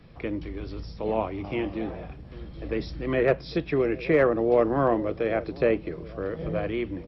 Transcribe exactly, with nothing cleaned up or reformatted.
because it's the law. You can't do that. They, they may have to sit you in a chair in a warden room, but they have to take you for, for that evening.